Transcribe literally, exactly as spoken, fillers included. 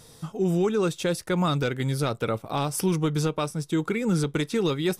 Уволилась часть команды организаторов, а Служба безопасности Украины запретила въезд